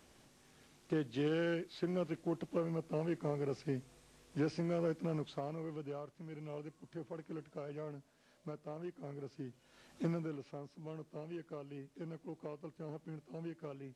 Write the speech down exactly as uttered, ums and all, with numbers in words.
ਤੇ ਜੇ ਸਿੰਘਾਂ ਤੇ ਕੁੱਟ ਪਵੇ ਮੈਂ ਤਾਂ ਵੀ ਕਾਂਗਰਸੀ, ਜੇ ਸਿੰਘਾਂ ਦਾ ਇਤਨਾ ਨੁਕਸਾਨ ਹੋਵੇ, ਵਿਦਿਆਰਥੀ ਮੇਰੇ ਨਾਲ ਦੇ ਪੁੱਠੇ ਫੜ ਕੇ ਲਟਕਾਏ ਜਾਣ ਮੈਂ ਤਾਂ ਵੀ ਕਾਂਗਰਸੀ, ਇਹਨਾਂ ਦੇ ਲਾਇਸੈਂਸ ਬਣ ਤਾਂ ਵੀ ਅਕਾਲੀ, ਇਹਨਾਂ ਕੋਲ ਕਾਤਲ ਚਾਹਾਂ ਪੀਣ ਤਾਂ ਵੀ ਅਕਾਲੀ।